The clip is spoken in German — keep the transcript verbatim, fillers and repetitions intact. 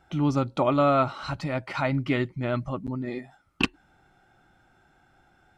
loser Dollar hatte er kein Geld mehr im Portemonnaie.